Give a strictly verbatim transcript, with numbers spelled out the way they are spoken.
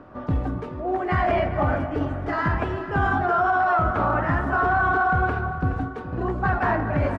Una deportista y todo corazón. Tu papá empresa.